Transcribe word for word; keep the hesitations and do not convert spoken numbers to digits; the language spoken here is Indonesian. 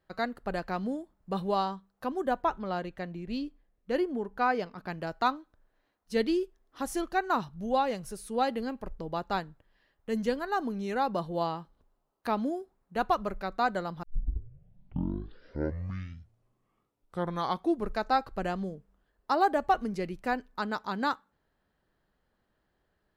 katakan kepada kamu bahwa kamu dapat melarikan diri dari murka yang akan datang. Jadi, hasilkanlah buah yang sesuai dengan pertobatan. Dan janganlah mengira bahwa kamu dapat berkata dalam hati, Kami. Karena aku berkata kepadamu, Allah dapat menjadikan anak-anak